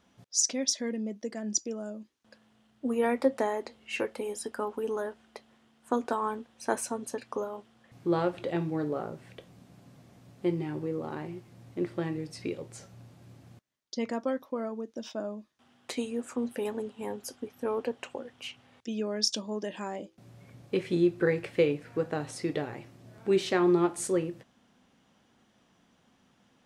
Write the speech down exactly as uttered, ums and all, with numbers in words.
scarce heard amid the guns below. We are the dead, short days ago we lived, fell dawn, saw sunset glow, loved and were loved, and now we lie in Flanders fields. Take up our quarrel with the foe. To you from failing hands we throw the torch. Be yours to hold it high. If ye break faith with us who die, we shall not sleep.